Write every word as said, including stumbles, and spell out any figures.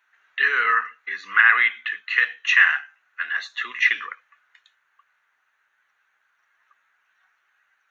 Der is married to Ket Chan and has two children.